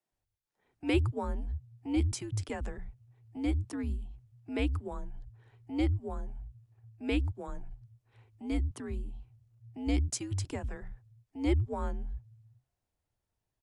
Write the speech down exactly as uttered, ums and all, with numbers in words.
Make one, knit two together, knit three, make one, knit one, make one, knit three, knit two together, knit one,